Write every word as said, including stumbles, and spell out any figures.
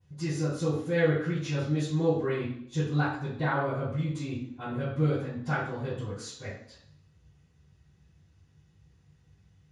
It is that so fair a creature as Miss Mowbray should lack the dower her beauty and her birth entitle her to expect.